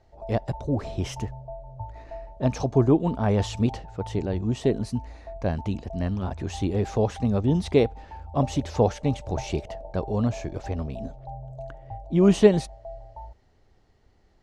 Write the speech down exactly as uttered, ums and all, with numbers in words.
er at bruge heste. Antropologen Aya Schmidt fortæller i udsendelsen, der er en del af den anden radioserie Forskning og Videnskab, om sit forskningsprojekt, der undersøger fænomenet. I udsendelsen